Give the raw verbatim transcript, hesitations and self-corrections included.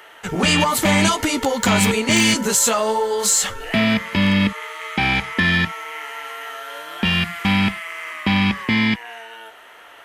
We won't spare no people cause we need the souls.